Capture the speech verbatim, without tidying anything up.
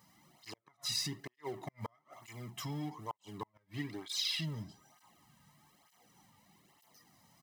Il a participé au combat d'une tour dans, dans la ville de Chigny.